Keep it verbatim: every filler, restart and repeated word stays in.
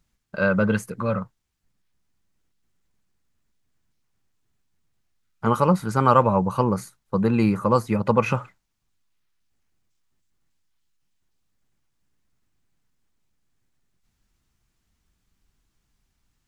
آه بدرس تجارة. انا خلاص في سنة رابعة وبخلص، فاضل لي خلاص يعتبر شهر.